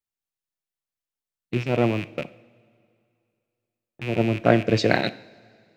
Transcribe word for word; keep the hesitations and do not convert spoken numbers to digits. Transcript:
Esa remontada, esa remontada impresionante.